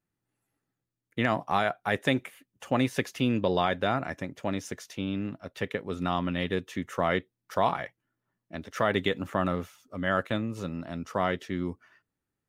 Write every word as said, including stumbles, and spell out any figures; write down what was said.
you know, I, I think twenty sixteen belied that. I think twenty sixteen, a ticket was nominated to try, try, and to try to get in front of Americans and, and try to